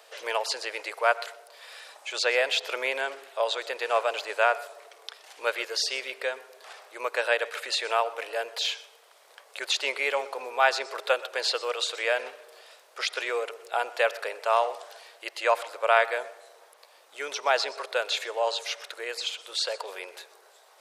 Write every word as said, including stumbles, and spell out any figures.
Em mil novecentos e vinte e quatro, José Enes termina, aos oitenta e nove anos de idade, uma vida cívica e uma carreira profissional brilhantes que o distinguiram como o mais importante pensador açoriano, posterior a Antero de Quental e Teófilo de Braga, e um dos mais importantes filósofos portugueses do século vinte.